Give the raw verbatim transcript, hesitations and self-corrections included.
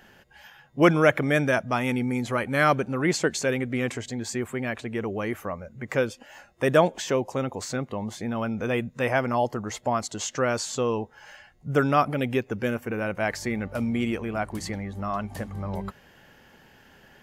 Wouldn't recommend that by any means right now, but in the research setting, it'd be interesting to see if we can actually get away from it, because they don't show clinical symptoms, you know, and they, they have an altered response to stress, so they're not going to get the benefit of that vaccine immediately like we see in these non-temperamental.